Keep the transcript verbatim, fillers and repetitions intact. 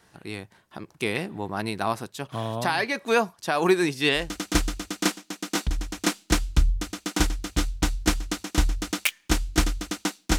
예, 함께 뭐 많이 나왔었죠. 어. 자, 알겠고요. 자, 우리는 이제